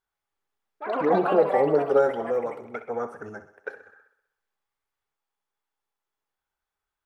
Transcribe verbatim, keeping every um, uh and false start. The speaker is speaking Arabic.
ممكن افهمك درايف والله، بعتقد لك ابعت لك اللينك.